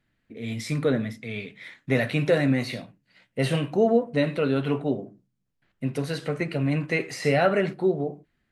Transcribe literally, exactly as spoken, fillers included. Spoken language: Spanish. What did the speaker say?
en cinco dimen- eh, de la quinta dimensión. Es un cubo dentro de otro cubo. Entonces prácticamente se abre el cubo